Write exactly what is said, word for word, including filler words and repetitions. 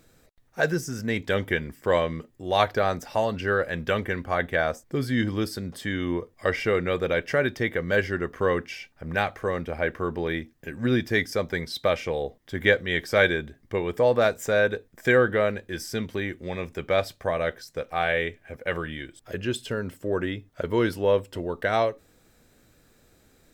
Hi, this is Nate Duncan from Locked On's Hollinger and Duncan podcast. Those of you who listen to our show know that I try to take a measured approach. I'm not prone to hyperbole. It really takes something special to get me excited. But with all that said, Theragun is simply one of the best products that I have ever used. I just turned forty. I've always loved to work out.